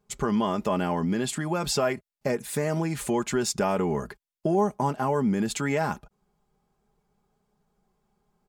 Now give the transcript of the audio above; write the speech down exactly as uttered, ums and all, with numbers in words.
per month on our ministry website at family fortress dot org or on our ministry app.